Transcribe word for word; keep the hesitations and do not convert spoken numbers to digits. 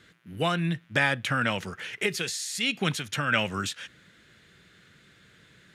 one bad turnover. It's a sequence of turnovers